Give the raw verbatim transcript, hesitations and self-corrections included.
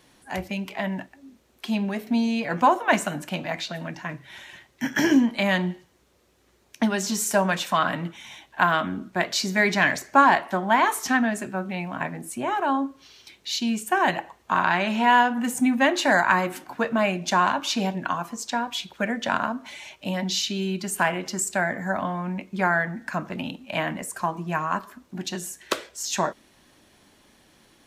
I think, and came with me, or both of my sons came actually one time. And it was just so much fun. Um, but she's very generous. But the last time I was at Vogue Knitting Live in Seattle, she said, I have this new venture. I've quit my job. She had an office job. She quit her job and she decided to start her own yarn company. And it's called Yath, which is short